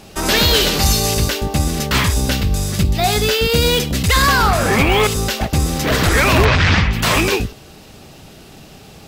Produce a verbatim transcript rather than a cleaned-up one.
Ready, go!